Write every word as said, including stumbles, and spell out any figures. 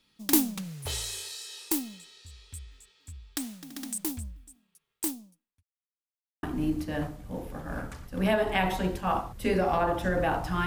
Need to pull for her. So we haven't actually talked to the auditor about time.